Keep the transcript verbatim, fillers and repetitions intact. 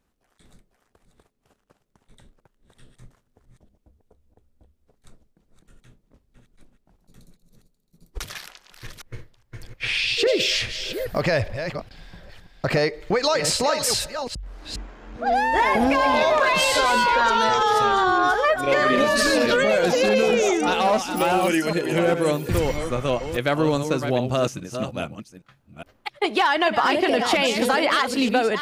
Sheesh. Okay. Yeah, go on. Okay. Wait, lights, yeah, lights. Yeah, let's go. I asked whoever on thoughts. I thought if everyone says one person, it's not them. Yeah, I know, but I couldn't have changed because I actually voted.